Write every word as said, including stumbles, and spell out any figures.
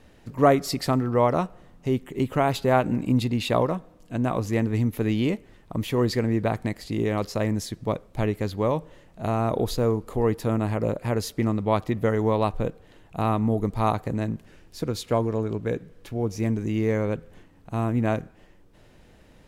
Great six hundred rider. He he crashed out and injured his shoulder, and that was the end of him for the year. I'm sure he's going to be back next year, I'd say, in the Superbike paddock as well. Uh, also, Corey Turner had a had a spin on the bike, did very well up at uh, Morgan Park, and then sort of struggled a little bit towards the end of the year. But, uh, you know,